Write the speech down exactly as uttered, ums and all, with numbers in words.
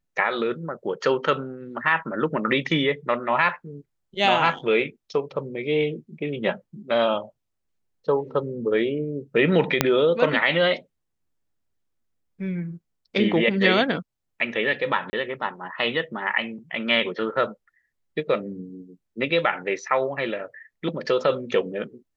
cá lớn mà của Châu Thâm hát mà lúc mà nó đi thi ấy, nó nó hát nó hát Yeah. với Châu Thâm mấy cái cái gì nhỉ? Ờ, Châu Thâm với với một cái đứa con Với gái nữa ấy. ừ. Em Thì cũng vì anh không nhớ thấy nữa. anh thấy là cái bản đấy là cái bản mà hay nhất mà anh anh nghe của Châu Thâm, chứ còn những cái bản về sau hay là lúc mà Châu Thâm kiểu người-